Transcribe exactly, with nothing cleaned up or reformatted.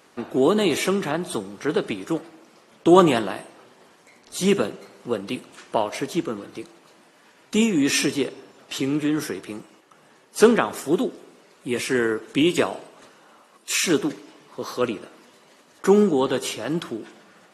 国内生产总值的比重多年来基本稳定，保持基本稳定，低于世界平均水平，增长幅度也是比较适度和合理的。中国的前途